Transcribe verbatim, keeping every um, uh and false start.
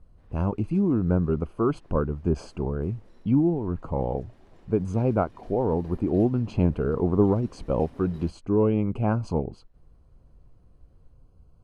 Now, if you remember the first part of this story, you will recall that Zydak quarreled with the old enchanter over the right spell for destroying castles.